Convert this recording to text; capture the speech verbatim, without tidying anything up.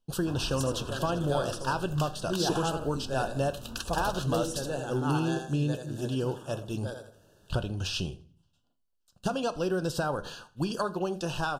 For you in the show notes. You can find more at avid mux dot sourceforge dot net. AvidMux, a lean, mean video editing cutting machine. Coming up later in this hour, we are going to have